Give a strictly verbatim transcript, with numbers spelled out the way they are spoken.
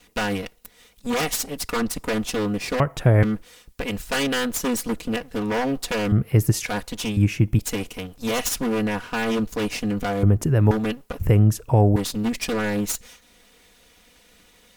diet. Yes, it's consequential in the short term, but in finances, looking at the long term is the strategy you should be taking. Yes, we're in a high inflation environment at the moment, but things always neutralise.